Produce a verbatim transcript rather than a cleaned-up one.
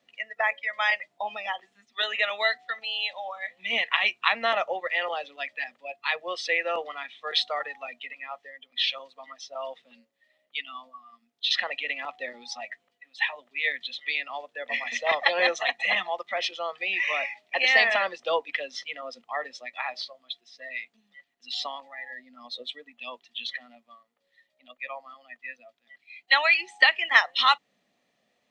in the back of your mind, oh my God, is this really gonna work for me? Or man, I I'm not an overanalyzer like that, but I will say though, when I first started like getting out there and doing shows by myself, and you know, um, just kind of getting out there, it was like it was hella weird just being all up there by myself. You know, it was like, damn, all the pressure's on me, but at yeah. the same time, it's dope because you know, as an artist, like I have so much to say mm-hmm. as a songwriter, you know, so it's really dope to just kind of um, you know, get all my own ideas out there. Now, were you stuck in that pop